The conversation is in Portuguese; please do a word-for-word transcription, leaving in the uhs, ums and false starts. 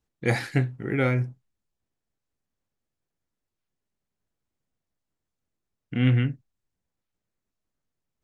É, verdade. Uhum.